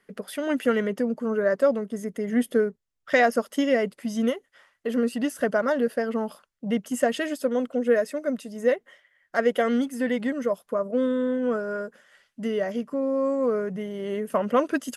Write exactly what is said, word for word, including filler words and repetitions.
les portions et puis on les mettait au congélateur, donc ils étaient juste, heu, prêts à sortir et à être cuisinés et je me suis dit: «Ce serait pas mal de faire genre des petits sachets justement de congélation», comme tu disais, avec un mix de légumes genre poivrons, heu, des haricots, heu, des enfin plein de petits